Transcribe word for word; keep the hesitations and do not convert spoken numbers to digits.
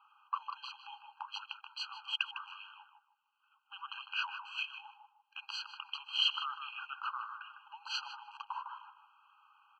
Unlike some local presented themselves too early, limited jovial fuel and symptoms of scurvy had occurred on several of the crew.